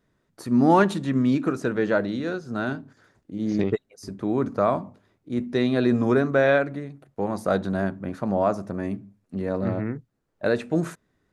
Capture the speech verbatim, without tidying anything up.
esse monte de micro cervejarias, né? E Sim. tem esse tour e tal. E tem ali Nuremberg, que pô, uma cidade, né, bem famosa também. E ela, Uhum. ela é tipo um